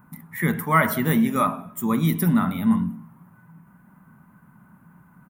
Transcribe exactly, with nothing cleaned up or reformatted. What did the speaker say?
是土耳其的一个左翼政党联盟。